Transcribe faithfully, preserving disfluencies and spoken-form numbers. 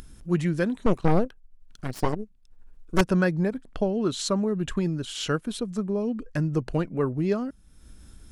Would you then conclude, I said, that the magnetic pole is somewhere between the surface of the globe and the point where we are?